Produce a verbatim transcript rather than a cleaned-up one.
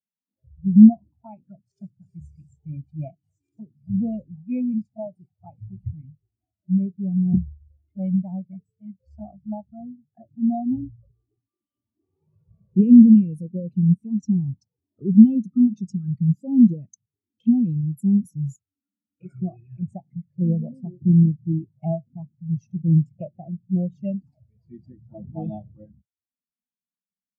We've not quite got stuck at this stage yet, but we're veering towards it quite quickly. Maybe on a plain digestive sort of level at the moment. The engineers are working flat out, but with no departure time confirmed yet, Kerry needs answers. It's not exactly clear what's happening with the aircraft and struggling to get that information.